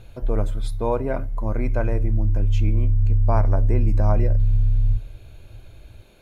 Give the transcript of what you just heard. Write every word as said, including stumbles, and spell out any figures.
la sua storia con Rita Levi Montalcini che parla dell'Italia